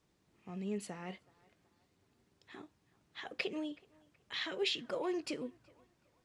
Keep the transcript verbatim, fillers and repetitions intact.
on the inside. How, how can we, how is she going to?